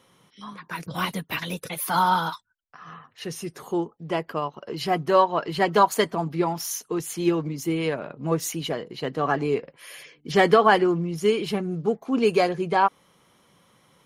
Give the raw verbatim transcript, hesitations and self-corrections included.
T'as pas le droit de parler très fort. Je suis trop d'accord. J'adore, j'adore cette ambiance aussi au musée. Euh, moi aussi, j'a- j'adore aller, j'adore aller au musée. J'aime beaucoup les galeries d'art.